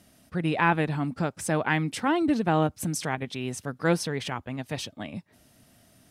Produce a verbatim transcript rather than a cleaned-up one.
pretty avid home cook, so I'm trying to develop some strategies for grocery shopping efficiently.